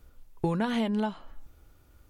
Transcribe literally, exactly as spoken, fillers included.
Underhandler.